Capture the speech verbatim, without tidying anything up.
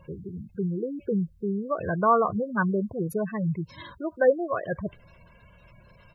từng, từng ly từng tí gọi là đo lọ nước mắm đến thử sơ hành thì lúc đấy mới gọi là thật